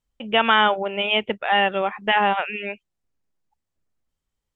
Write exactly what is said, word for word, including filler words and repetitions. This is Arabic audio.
الجامعة وان هي تبقى لوحدها. مم.